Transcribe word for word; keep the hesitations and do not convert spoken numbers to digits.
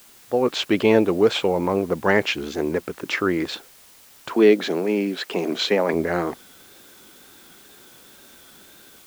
Bullets began to whistle among the branches and nip at the trees. Twigs and leaves came sailing down.